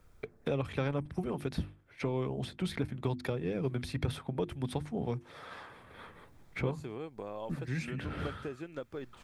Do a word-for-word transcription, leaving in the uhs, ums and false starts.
Alors qu'il a rien à prouver en fait. Genre, euh, on sait tous qu'il a fait une grande carrière, même s'il perd ce combat, tout le monde s'en fout en vrai. Tu Ouais, vois? c'est vrai. Bah, en fait, Juste le lui. nom de Mike Tyson n'a pas été